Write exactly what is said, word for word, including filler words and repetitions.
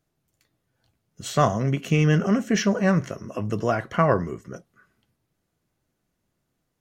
The song became an unofficial anthem of the Black Power movement.